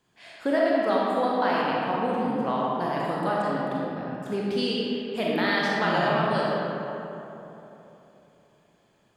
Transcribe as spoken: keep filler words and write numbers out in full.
คือถ้าเป็นบล็อกทั่วไปเนี่ยพอพูดถึงบล็อกหลายๆคนก็อาจจะนึกถึงแบบคลิปที่เห็นหน้าใช่เปล่าแล้วก็มาเปิด